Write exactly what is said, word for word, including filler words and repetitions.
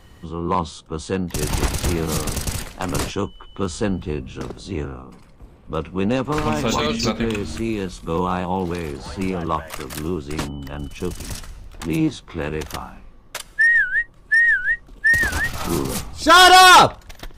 a loss percentage of zero and a choke percentage of zero. But whenever I watch to play C S G O, I always see a lot of losing and choking. Please clarify. Shut up!